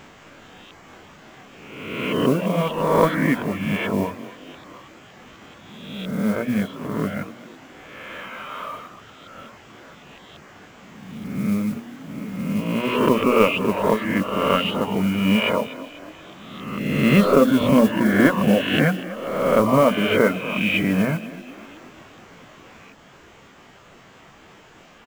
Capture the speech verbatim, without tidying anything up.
Свитло ничего. Нет, вроде. Что-то, что Фалфик раньше такого не замечал. И, соответственно, две кнопки. Одна отвечает включение.